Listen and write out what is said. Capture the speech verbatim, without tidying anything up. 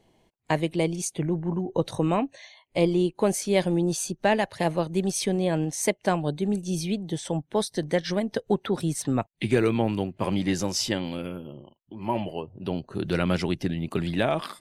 avec la liste Louboulou autrement. Elle est conseillère municipale après avoir démissionné en septembre deux mille dix-huit de son poste d'adjointe au tourisme. Également donc parmi les anciens euh, membres donc de la majorité de Nicole Villard,